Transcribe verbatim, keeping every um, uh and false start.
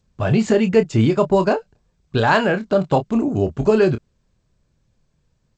పని సరిగ్గా చెయ్యకపోగా ప్లానర్ తన తప్పును ఒప్పుకోలేదు.